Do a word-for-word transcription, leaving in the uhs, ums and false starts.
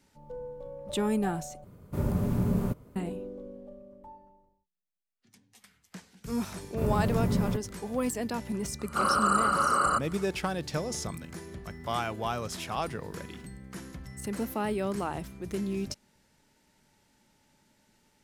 Join us. Ugh, why do our chargers always end up in this spaghetti mess? Maybe they're trying to tell us something, like buy a wireless charger already. Simplify your life with the new